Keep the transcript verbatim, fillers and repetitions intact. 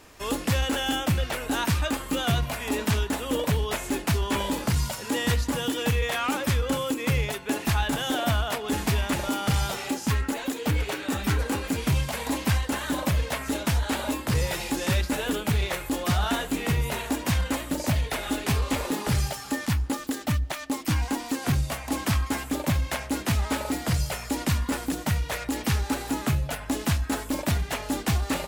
وكلام الأحبة فيه هدوء وسكون، ليش تغري عيوني بالحلا والجمال؟ ليش تغري عيوني بالحلا والجمال؟ ليش ليش ترمي فؤادي رمش العيون؟